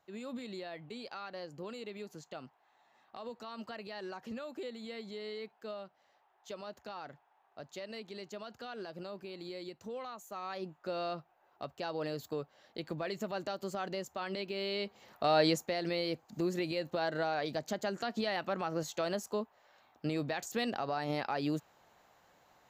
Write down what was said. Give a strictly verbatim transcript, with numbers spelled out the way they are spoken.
Review भी लिया D R S Dhoni review system. अब वो काम कर गया लखनऊ के लिए, ये एक चमत्कार, और चेन्नई के लिए चमत्कार, लखनऊ के लिए ये थोड़ा सा एक, अब क्या बोलें उसको, एक बड़ी सफलता। तुषार देशपांडे के ये स्पेल में एक दूसरी गेंद पर एक अच्छा चलता किया यहाँ पर मार्कस स्टोइनिस को, न्यू बैट्समैन। अब आए हैं आयुष